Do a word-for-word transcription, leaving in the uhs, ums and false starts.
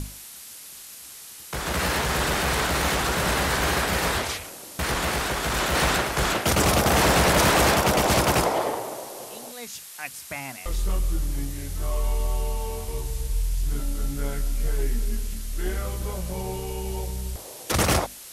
English or Spanish? Something in your nose, sniffing that cage. Did you feel the hole?